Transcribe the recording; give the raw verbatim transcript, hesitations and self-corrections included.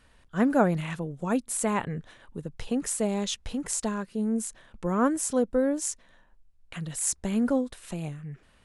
I'm going to have a white satin with a pink sash, pink stockings, bronze slippers, and a spangled fan.